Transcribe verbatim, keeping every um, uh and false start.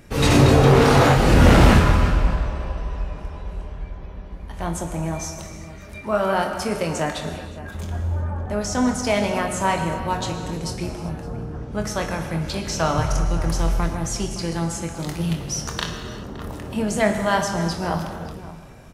I found something else. Well, uh, two things actually. There was someone standing outside here watching through this peephole. Looks like our friend Jigsaw likes to book himself front row seats to his own slick little games. He was there at the last one as well.